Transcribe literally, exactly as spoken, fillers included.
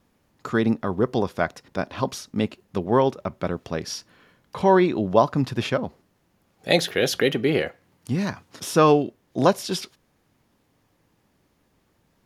creating a ripple effect that helps make the world a better place. Corey, welcome to the show. Thanks, Chris. Great to be here. Yeah. So let's just